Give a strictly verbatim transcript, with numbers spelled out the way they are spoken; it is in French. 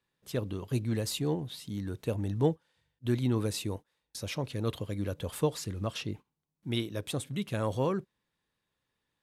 matière de régulation, si le terme est le bon, de l'innovation. Sachant qu'il y a un autre régulateur fort, c'est le marché. Mais la puissance publique a un rôle